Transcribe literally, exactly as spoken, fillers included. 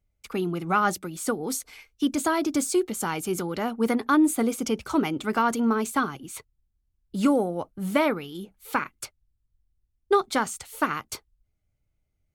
cream with raspberry sauce, he decided to supersize his order with an unsolicited comment regarding my size. "You're very fat." Not just fat.